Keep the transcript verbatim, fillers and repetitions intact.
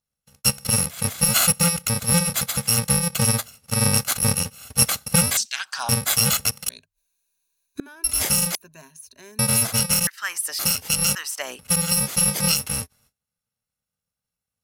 Monday the best and replace the Thursday.